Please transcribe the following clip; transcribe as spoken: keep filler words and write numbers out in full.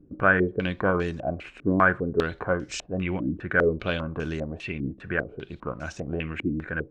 player who's going to go in and thrive under a coach, then you want him to go and play under Liam Rosenior, to be absolutely blunt. I think Liam Rosenior is going to